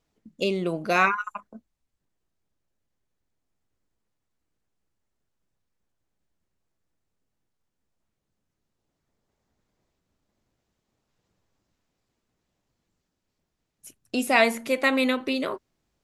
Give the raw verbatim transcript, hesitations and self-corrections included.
el lugar. Y sabes qué también opino